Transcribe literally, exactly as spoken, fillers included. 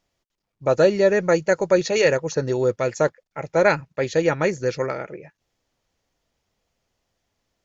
Batailaren baitako paisaia erakusten digu epaltzak, hartara, paisaia maiz desolagarria.